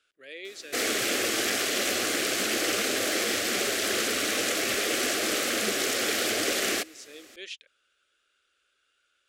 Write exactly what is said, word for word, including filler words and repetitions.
Raise and... the same fish tank.